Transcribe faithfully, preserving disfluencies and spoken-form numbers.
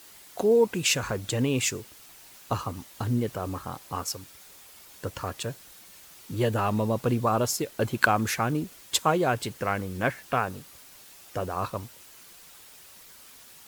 कोटिशः जनेषु अहम् अन्यतमः आसम्, तथा च यदा मम परिवारस्य अधिकांशानि छायाचित्राणि नष्टानि तदाहं